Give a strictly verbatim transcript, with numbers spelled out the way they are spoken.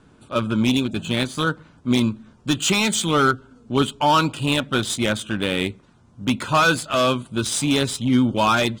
of the meeting with the chancellor. I mean, the chancellor was on campus yesterday because of the C S U-wide